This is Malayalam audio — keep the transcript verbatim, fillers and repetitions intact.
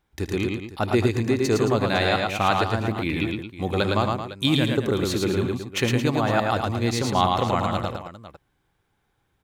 സത്യത്തിൽ അദ്ദേഹത്തിന്റെ ചെറുമകനായ ഷാജഹാന്റെ കീഴിൽ മുഗളന്മാർ ഈ രണ്ട് പ്രവിശ്യകളിലും ക്ഷണികമായ അധിനിവേശം മാത്രമാണ് നടന്നത്.